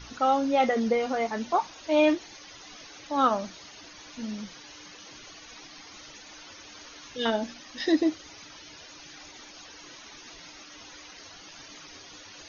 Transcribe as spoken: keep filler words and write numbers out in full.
con gia đình đều thì hạnh phúc em, đúng không? Ừ. Ờ.